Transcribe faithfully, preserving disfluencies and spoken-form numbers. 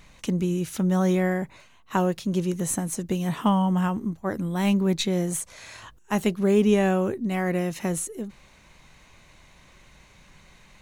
can be familiar, how it can give you the sense of being at home, how important language is. I think radio narrative has